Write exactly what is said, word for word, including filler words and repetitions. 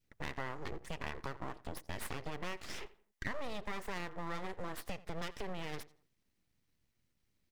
kívántak Ortosztál Szegedbe, ami igazából most itt nekem ilyen